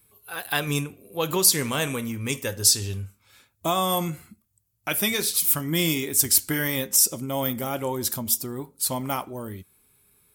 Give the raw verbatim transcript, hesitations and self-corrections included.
I, I mean, what goes through your mind when you make that decision? Um, I think it's, for me, it's experience of knowing God always comes through, so I'm not worried.